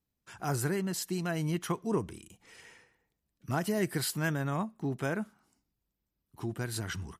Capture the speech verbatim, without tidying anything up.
A zrejme s tým aj niečo urobí. Máte aj krstné meno, Cooper? Cooper zažmurkal.